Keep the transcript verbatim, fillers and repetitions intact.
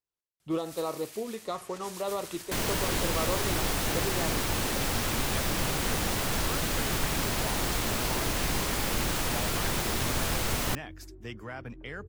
Durante la República fue nombrado arquitecto conservador del Ministerio de Agricultura. Next, they grab an air